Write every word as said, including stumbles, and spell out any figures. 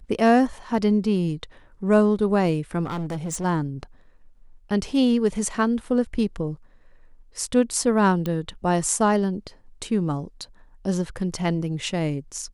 The earth had indeed rolled away from under his land, and he, with his handful of people, stood surrounded by a silent tumult as of contending shades.